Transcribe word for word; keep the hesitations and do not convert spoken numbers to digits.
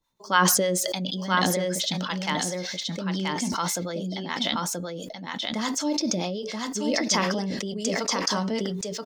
classes and even classes other Christian and podcasts other Christian than podcasts you can possibly imagine. Possibly imagine. That's why today that's we why are today tackling the difficult topic the difficult